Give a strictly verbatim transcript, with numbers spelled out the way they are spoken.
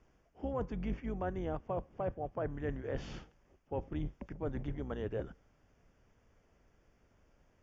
Who want to give you money ah, five, five point five million U S for free? People want to give you money like that.